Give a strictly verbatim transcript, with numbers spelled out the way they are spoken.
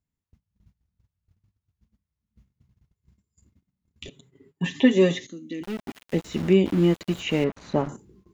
А что делать, когда люди о тебе не отвечают за